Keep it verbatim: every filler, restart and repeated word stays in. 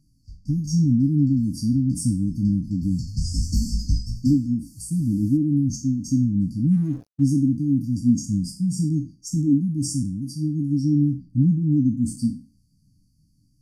Также намерен был ликвидировать советами КГБ. Люди все были уверены, что чиновники мира изобретают различные способы, чтобы либо сорвать его выдвижение, либо не допустить.